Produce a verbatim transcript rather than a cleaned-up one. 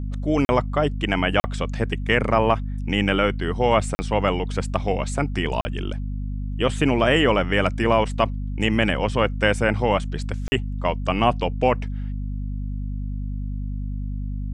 kuunnella kaikki nämä jaksot heti kerralla, niin ne löytyy H S N-sovelluksesta H S N-tilaajille. Jos sinulla ei ole vielä tilausta, niin mene osoitteeseen h s piste f i kautta natopod